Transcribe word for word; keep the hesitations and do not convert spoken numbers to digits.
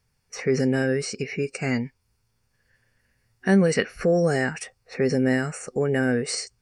through the nose if you can, and let it fall out through the mouth or nose